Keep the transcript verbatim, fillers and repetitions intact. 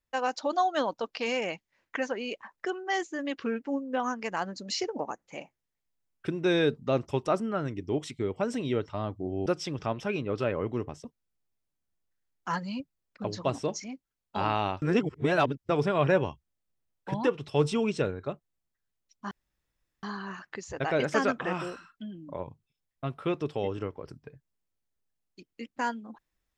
다가 전화 오면 어떡해. 그래서 이 끝맺음이 불분명한 게 나는 좀 싫은 것 같아. 근데 난 더 짜증나는 게 너 혹시 그 환승 이별 당하고 여자친구 다음 사귄 여자의 얼굴을 봤어? 아니, 아, 본 못 적은 봤어? 없지? 어, 아, 근데 내가 왜 남다고 생각을 해봐. 어? 그때부터 더 지옥이지 않을까? 아, 아, 글쎄, 나 약간 일단은 살짝 아, 그래도, 음, 어, 난 그것도 더 일- 어지러울 것 같은데. 이- 일단